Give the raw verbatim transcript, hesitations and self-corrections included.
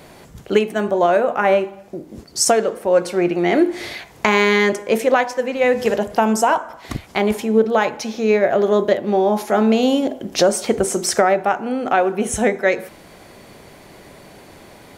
leave them below. I so look forward to reading them. And if you liked the video, give it a thumbs up. And if you would like to hear a little bit more from me, just hit the subscribe button. I would be so grateful.